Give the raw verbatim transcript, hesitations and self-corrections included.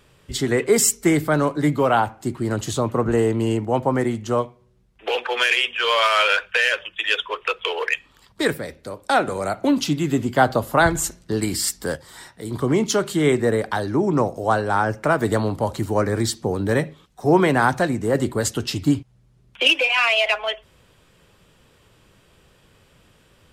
e Stefano Ligoratti, qui non ci sono problemi. Buon pomeriggio. Buon pomeriggio a te e a tutti gli ascoltatori. Perfetto. Allora, un C D dedicato a Franz Liszt. Incomincio a chiedere all'uno o all'altra, vediamo un po' chi vuole rispondere, come è nata l'idea di questo C D? L'idea era molto